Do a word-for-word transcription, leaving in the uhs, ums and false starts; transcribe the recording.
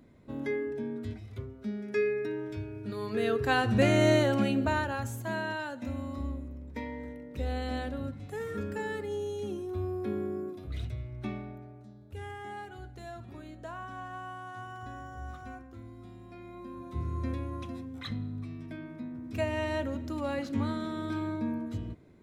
No meu cabelo embaraçado, quero teu carinho, quero teu cuidado, quero tuas mãos